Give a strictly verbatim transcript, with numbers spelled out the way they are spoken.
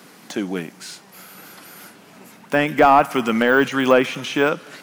two weeks. Thank God for the marriage relationship